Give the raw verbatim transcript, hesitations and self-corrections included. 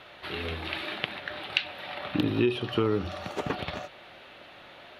Здесь вот тоже